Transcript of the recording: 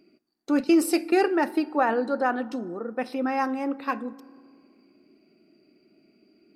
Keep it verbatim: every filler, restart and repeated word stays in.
Dwyt ti'n sicr methu gweld o dan y dŵr, felly mae angen cadw...